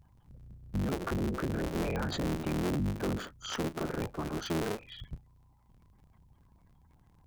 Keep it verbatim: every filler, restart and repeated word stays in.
No creo que no vea sentimientos súper reconocibles.